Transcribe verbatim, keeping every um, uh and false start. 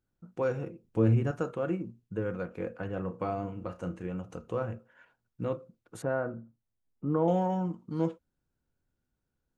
Puedes, puedes ir a tatuar y de verdad que allá lo pagan bastante bien los tatuajes. No, o sea, no, no